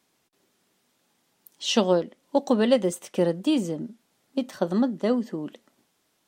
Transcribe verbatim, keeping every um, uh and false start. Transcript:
Ccɣel, uqbel ad s-tekkreḍ d izem, mi t-txedmeḍ d awtul.